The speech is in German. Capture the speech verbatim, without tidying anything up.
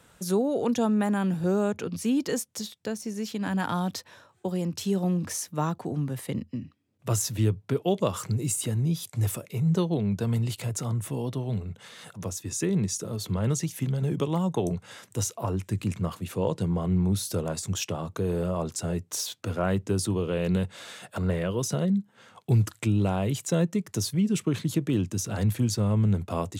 so unter Männern hört und sieht, ist, dass sie sich in einer Art Orientierungsvakuum befinden. Was wir beobachten, ist ja nicht eine Veränderung der Männlichkeitsanforderungen. Was wir sehen, ist aus meiner Sicht vielmehr eine Überlagerung. Das Alte gilt nach wie vor. Der Mann muss der leistungsstarke, allzeit bereite, souveräne Ernährer sein. Und gleichzeitig das widersprüchliche Bild des einfühlsamen, empathischen